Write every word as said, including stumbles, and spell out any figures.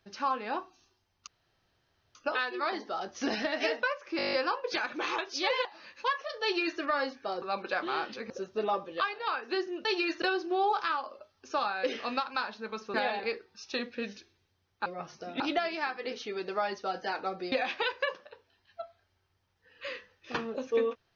Natalia. And the Rosebuds. It was basically a lumberjack match. Yeah. Why couldn't they use the Rosebuds? Lumberjack match. This is the lumberjack. I know. There's they used there was more outside on that match than there was for yeah. the stupid roster. You know you have an issue with the Rosebuds outnumber you. Yeah. Oh, that's good.